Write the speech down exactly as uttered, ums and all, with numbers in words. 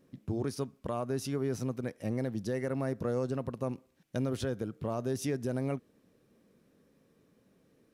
tourism പ്രാദേശിക വികസനത്തിന് എങ്ങനെ വിജയകരമായി പ്രയോജനപ്പെടുത്താം എന്ന വിഷയത്തിൽ പ്രാദേശിക ജനങ്ങൾ